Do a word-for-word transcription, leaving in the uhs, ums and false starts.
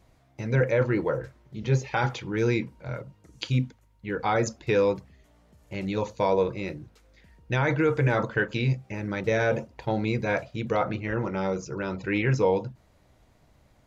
and they're everywhere. You just have to really uh, keep your eyes peeled and you'll follow in. Now, I grew up in Albuquerque, and my dad told me that he brought me here when I was around three years old.